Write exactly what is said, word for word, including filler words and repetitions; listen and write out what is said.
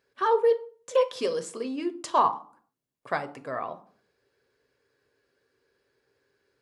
"How ridiculously you talk!" cried the girl.